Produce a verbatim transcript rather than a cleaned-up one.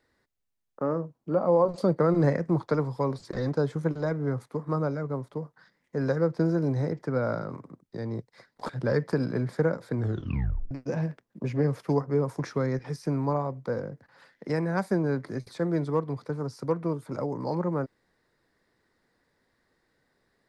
اه لا، هو اصلا كمان النهائيات مختلفة خالص. يعني انت شوف، اللعب بيبقى مفتوح، مهما اللعب كان مفتوح، اللعيبة بتنزل النهائي بتبقى يعني لعيبة ال- الفرق في النهائي أداءها مش بيبقى مفتوح، بيبقى مقفول شوية، تحس ان الملعب آه، يعني عارف ان الشامبيونز برضو مختلفة، بس برضو في الاول عمر ما